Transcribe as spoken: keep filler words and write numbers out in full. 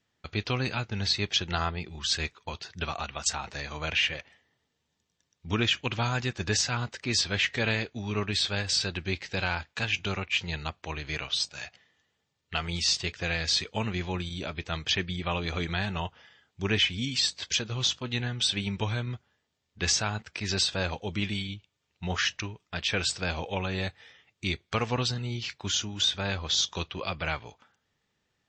kapitoly a dnes je před námi úsek od dvacátého druhého verše. Budeš odvádět desátky z veškeré úrody své sedby, která každoročně na poli vyroste. Na místě, které si on vyvolí, aby tam přebývalo jeho jméno, budeš jíst před Hospodinem svým Bohem desátky ze svého obilí, moštu a čerstvého oleje i prvorozených kusů svého skotu a bravu.